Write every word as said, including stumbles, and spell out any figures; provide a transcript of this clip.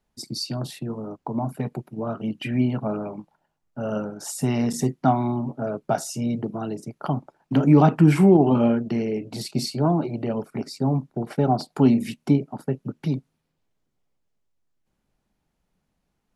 discussion sur euh, comment faire pour pouvoir réduire euh, euh, ces, ces temps euh, passés devant les écrans. Donc, il y aura toujours euh, des discussions et des réflexions pour faire, en- pour éviter en fait le pire.